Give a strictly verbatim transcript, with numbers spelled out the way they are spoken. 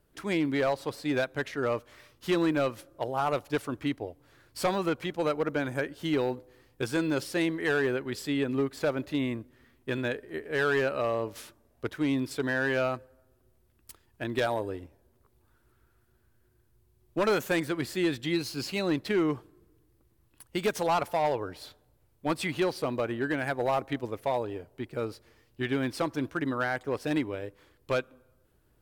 Between, we also see that picture of healing of a lot of different people. Some of the people that would have been healed is in the same area that we see in Luke seventeen, in the area of between Samaria and Galilee. One of the things that we see as Jesus is healing too, he gets a lot of followers. Once you heal somebody, you're going to have a lot of people that follow you because you're doing something pretty miraculous anyway. But